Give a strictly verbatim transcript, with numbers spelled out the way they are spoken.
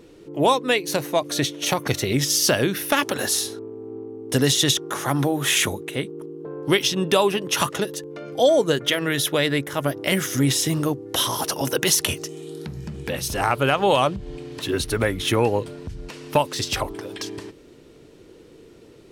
What makes a Fox's chocolaties so fabulous? Delicious crumble shortcake, rich indulgent chocolate, or the generous way they cover every single part of the biscuit? Best to have another one, just to make sure. Fox's chocolate.